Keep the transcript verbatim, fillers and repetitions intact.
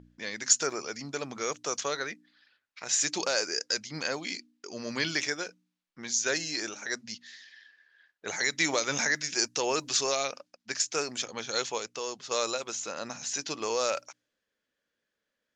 يعني ديكستر القديم ده لمّا جرّبت أتفرّج عليه، حسّيته أ قديم أوي ومُمِل كده، مش زي الحاجات دي. الحاجات دي وبعدين الحاجات دي اتطوّرت بسرعة، ديكستر مش مش عارف هو اتطوّر بسرعة والّا لأ، بس أنا حسّيته اللي هو